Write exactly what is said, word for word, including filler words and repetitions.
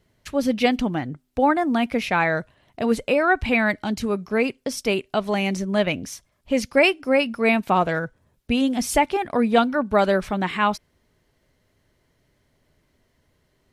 was a gentleman born in Lancashire and was heir apparent unto a great estate of lands and livings, his great-great-grandfather being a second or younger brother from the house